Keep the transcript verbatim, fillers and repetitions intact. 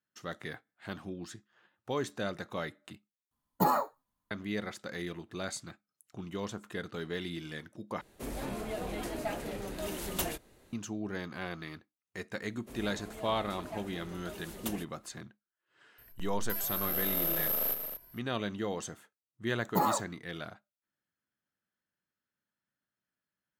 väkeä, hän huusi. Pois täältä kaikki. Hän vierasta ei ollut läsnä, kun Joosef kertoi veljilleen kuka niin suureen ääneen, että egyptiläiset Faaraon hovia myöten kuulivat sen. Joosef sanoi veljilleen, minä olen Joosef, vieläkö isäni elää?